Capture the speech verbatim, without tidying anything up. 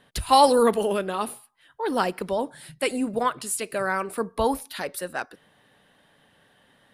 tolerable enough or likable that you want to stick around for both types of episodes.